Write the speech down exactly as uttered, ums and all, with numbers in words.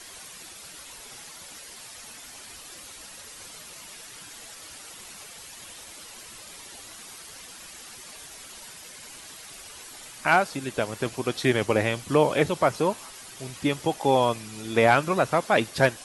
Ah, sí, literalmente puro chisme. Por ejemplo, eso pasó un tiempo con Leandro La Zapa y Chan